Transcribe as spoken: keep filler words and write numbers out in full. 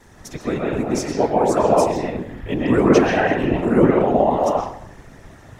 Like this is what results in, in real change, in real bonds.